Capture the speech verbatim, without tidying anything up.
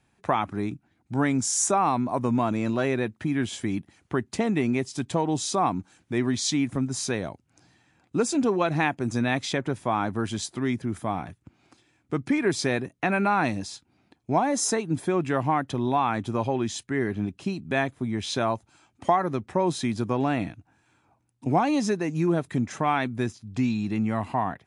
property, bring some of the money and lay it at Peter's feet, pretending it's the total sum they received from the sale. Listen to what happens in Acts chapter five, verses three through five. But Peter said, Ananias, why has Satan filled your heart to lie to the Holy Spirit and to keep back for yourself part of the proceeds of the land? Why is it that you have contrived this deed in your heart?